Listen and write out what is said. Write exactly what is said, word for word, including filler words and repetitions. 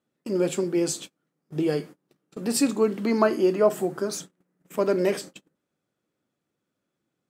investment based D I. So this is going to be my area of focus for the next